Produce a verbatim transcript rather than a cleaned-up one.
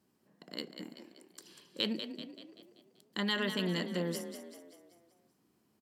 it, it, another thing that there's